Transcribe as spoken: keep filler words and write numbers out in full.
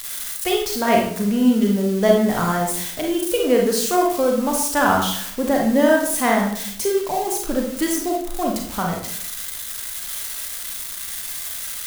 Faint light gleamed in the leaden eyes, and he fingered the straw-coloured moustache with that nervous hand till he almost put a visible point upon it.